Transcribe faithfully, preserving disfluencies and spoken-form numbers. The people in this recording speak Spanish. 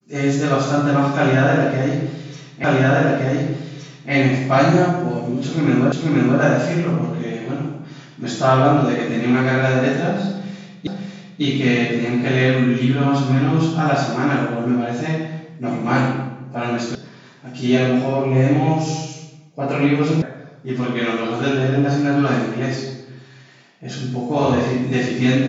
es de bastante más calidad de la que hay, calidad de la que hay en España, por mucho que me duele, que me duele decirlo, porque bueno, me estaba hablando de que tenía una carrera de letras y que tenían que leer un libro más o menos a la semana, lo cual me parece normal para un estudiante. Aquí a lo mejor leemos cuatro libros y porque nos los hacen leer en la asignatura de inglés. Es un poco deficiente.